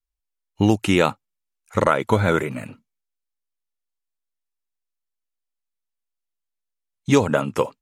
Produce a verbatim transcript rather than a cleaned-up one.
Lukija Raiko Häyrinen. Johdanto.